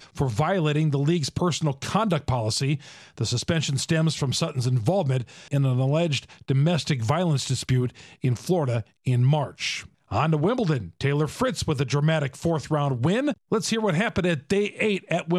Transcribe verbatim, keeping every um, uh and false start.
for violating the league's personal conduct policy. The suspension stems from Sutton's involvement in an alleged domestic violence dispute in Florida in March. On to Wimbledon. Taylor Fritz with a dramatic fourth-round win. Let's hear what happened at day eight at Wimbledon.